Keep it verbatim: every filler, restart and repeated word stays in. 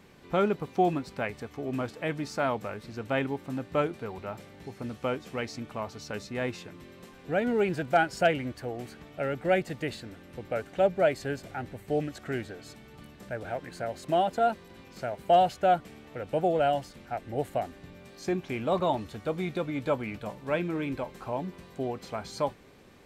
Polar performance data for almost every sailboat is available from the boat builder or from the Boats Racing Class Association. Raymarine's advanced sailing tools are a great addition for both club racers and performance cruisers. They will help you sail smarter, sail faster, but above all else, have more fun. Simply log on to w w w dot raymarine dot com forward slash soft